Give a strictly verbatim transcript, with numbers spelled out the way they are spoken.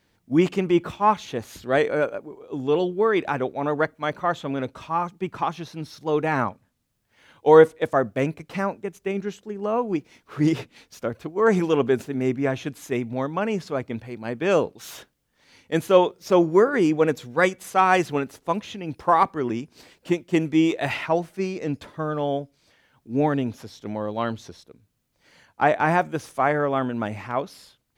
we can be cautious, right? A, a little worried. I don't want to wreck my car, so I'm going to ca- be cautious and slow down. Or if, if our bank account gets dangerously low, we, we start to worry a little bit and say, maybe I should save more money so I can pay my bills. And so, so worry, when it's right sized, when it's functioning properly, can, can be a healthy internal warning system or alarm system. I, I have this fire alarm in my house,